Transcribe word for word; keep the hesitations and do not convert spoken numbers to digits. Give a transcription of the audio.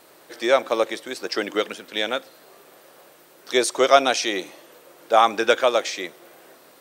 ამ ქალაქისთვის და ჩვენი ქვეყნის მთლიანად დღეს ქვეყანაში და ამ დედაქალაქში